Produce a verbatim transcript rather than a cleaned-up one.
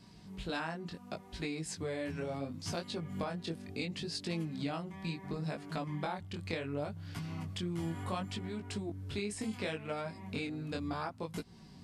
planned a place where uh, such a bunch of interesting young people have come back to Kerala to contribute to placing Kerala in the map of the